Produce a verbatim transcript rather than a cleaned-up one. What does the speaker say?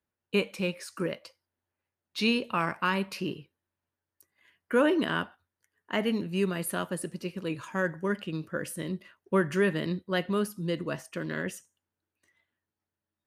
It takes grit. G R I T. Growing up, I didn't view myself as a particularly hardworking person or driven like most Midwesterners.